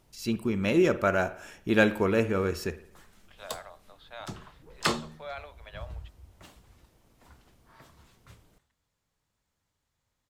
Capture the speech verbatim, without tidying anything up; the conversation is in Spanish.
cinco y media para ir al colegio a veces. Claro, o sea, eso fue algo que me llamó mucho.